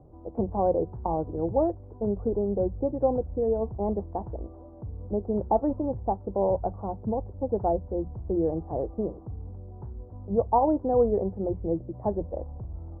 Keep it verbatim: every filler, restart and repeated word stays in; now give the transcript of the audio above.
It consolidates all of your work, including those digital materials and discussions, making everything accessible across multiple devices for your entire team. You'll always know where your information is because of this,